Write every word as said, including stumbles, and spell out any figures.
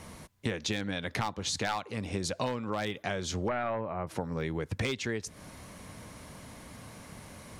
Yeah, Jim, an accomplished scout in his own right as well, uh, formerly with the Patriots.